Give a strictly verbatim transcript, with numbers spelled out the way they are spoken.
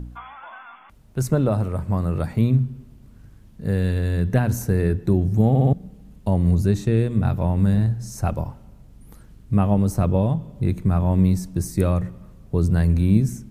بسم الله الرحمن الرحیم. درس دوم، آموزش مقام صبا. مقام صبا یک مقامی است بسیار حزن‌انگیز